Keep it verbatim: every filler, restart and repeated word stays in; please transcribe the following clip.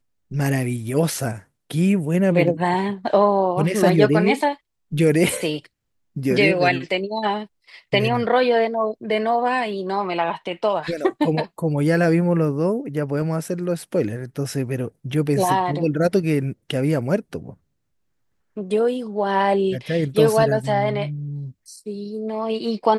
Maravillosa. Qué buena película. ¿Verdad? Oh, Con esa no, yo con lloré, esa, lloré, sí. Yo lloré, pero igual tenía, tenía un bueno. rollo de, no, de Nova y no, me la gasté toda. Bueno, como, como ya la vimos los dos, ya podemos hacer los spoilers. Entonces, pero yo pensé todo Claro. el rato que, que había muerto, po, Yo igual, ¿cachai? yo Entonces igual, era o sea, en e- como. sí, no, y, y